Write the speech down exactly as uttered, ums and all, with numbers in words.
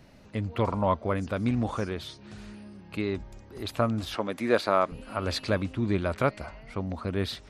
en torno a cuarenta mil mujeres que están sometidas a, a la esclavitud y la trata. Son mujeres